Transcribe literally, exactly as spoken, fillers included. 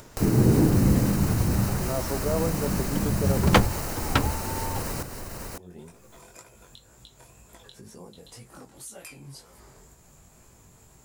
Нашу гавань заходили корабли. It's only gonna take a couple seconds.